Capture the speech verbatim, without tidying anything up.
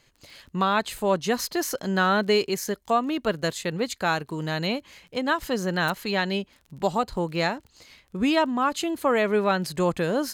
March for justice ਨਾਂ ਦੇ ਇਸ ਕੌਮੀ ਪ੍ਰਦਰਸ਼ਨ ਵਿੱਚ ਕਾਰਕੁਨਾਂ ਨੇ ਇਨਫ ਇਜ਼ ਇਨਫ ਯਾਨੀ ਬਹੁਤ ਹੋ ਗਿਆ, ਵੀ ਆਰ ਮਾਰਚਿੰਗ ਫॉर एवरीवन's daughters